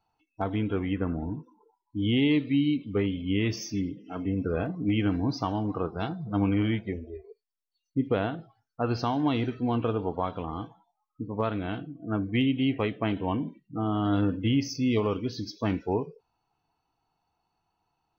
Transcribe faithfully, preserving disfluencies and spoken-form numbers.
அப்படின்ற விகிதமும் AB by AC அப்படின்ற விகிதமும் சமம்ன்றத நம்ம நிரூபிக்க வேண்டியது. இப்போ அது சமமாக இருக்குமான்றதை இப்போ பார்க்கலாம். இப்போ பாருங்கள், நான் பிடி ஃபைவ் பாயிண்ட் ஒன், டிசி எவ்வளோ இருக்குது, சிக்ஸ் பாயிண்ட் ஃபோர்,